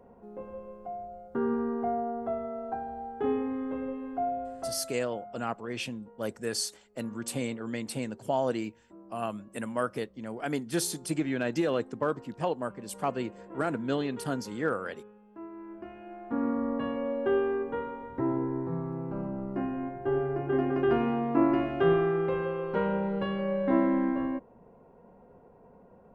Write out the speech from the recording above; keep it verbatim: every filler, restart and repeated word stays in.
To scale an operation like this and retain or maintain the quality um, in a market, you know, I mean, just to, to give you an idea, like the barbecue pellet market is probably around a million tons a year already.